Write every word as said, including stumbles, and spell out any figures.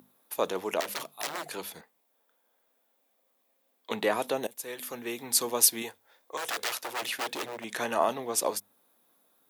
Opfer, der wurde einfach angegriffen. Und der hat dann erzählt von wegen sowas wie, oh, der dachte, weil ich würde irgendwie, keine Ahnung, was aus